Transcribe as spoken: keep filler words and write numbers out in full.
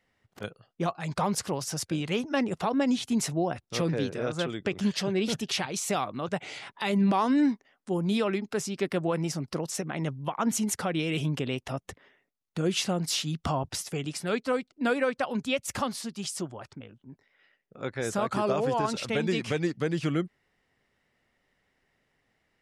Ja. ja, ein ganz grosses Bier. Redet man, fallen wir nicht ins Wort schon okay, wieder. Ja, also beginnt schon richtig scheiße an, oder? Ein Mann, der nie Olympiasieger geworden ist und trotzdem eine Wahnsinnskarriere hingelegt hat. Deutschlands Skipapst Felix Neureuter. Und jetzt kannst du dich zu Wort melden. Okay, sag danke. Hallo, Darf ich das, anständig. Wenn ich, wenn ich, wenn ich Olymp